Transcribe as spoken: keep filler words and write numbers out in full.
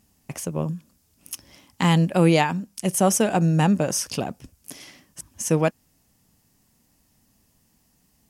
flexible. And oh yeah, it's also a members club. So what